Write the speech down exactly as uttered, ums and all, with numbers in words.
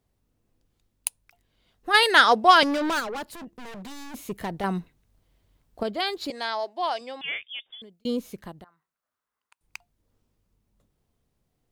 Hwan na obo nnwom a wato no din sikadam? Kwadwanchi na obo nnwom no din sikadam.